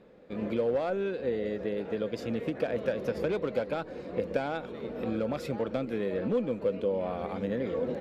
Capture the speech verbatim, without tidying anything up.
global eh, de, de lo que significa esta, esta feria, porque acá está lo más importante del mundo en cuanto a, a minería.